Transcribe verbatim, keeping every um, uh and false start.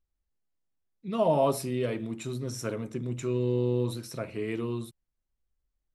No, sí, hay muchos, necesariamente hay muchos extranjeros.